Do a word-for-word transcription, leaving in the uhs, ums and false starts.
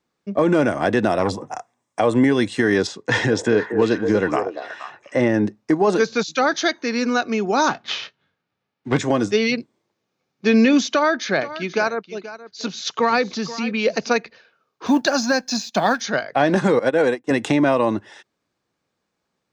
Oh, no, no, I did not. I was I was merely curious as to was it good or not. And it wasn't. Because the Star Trek they didn't let me watch. Which one is? They didn't. The new Star Trek. Star you gotta Trek, like you gotta subscribe, subscribe to C B S. It's like, who does that to Star Trek? I know, I know, and it, and it came out on